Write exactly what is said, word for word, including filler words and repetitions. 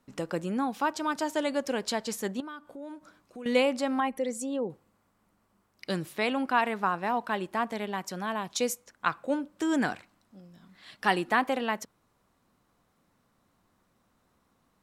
Că din nou facem această legătură, ceea ce sădim acum, culegem mai târziu. În felul în care va avea o calitate relațională acest acum tânăr. Da. Calitate relațională